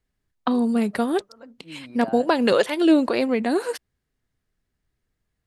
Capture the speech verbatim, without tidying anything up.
Oh my god, nó muốn bằng nửa tháng lương của em rồi đó.